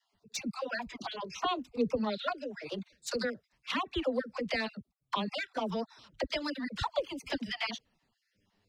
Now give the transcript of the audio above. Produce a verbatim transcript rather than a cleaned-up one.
to go after Donald Trump with the Mar-a-Lago raid. So they're happy to work with them on that level. But then when the Republicans come to the national